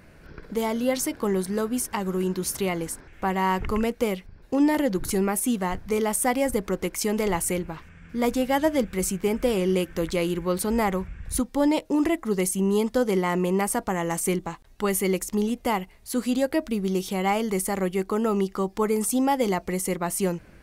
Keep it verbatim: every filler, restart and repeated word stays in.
de aliarse con los lobbies agroindustriales para acometer una reducción masiva de las áreas de protección de la selva. La llegada del presidente electo Jair Bolsonaro supone un recrudecimiento de la amenaza para la selva, pues el exmilitar sugirió que privilegiará el desarrollo económico por encima de la preservación.